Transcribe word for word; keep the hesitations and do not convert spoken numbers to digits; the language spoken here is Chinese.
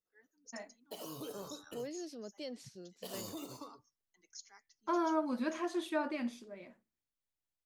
对，我以为是什么电池之类的。嗯，我觉得它是需要电池的耶。